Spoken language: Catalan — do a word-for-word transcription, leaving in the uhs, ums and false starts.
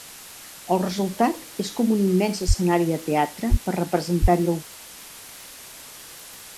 El resultat és com un immens escenari de teatre per representar-hi algú.